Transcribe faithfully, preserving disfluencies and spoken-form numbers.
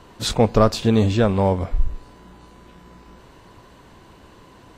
dos contratos de energia nova.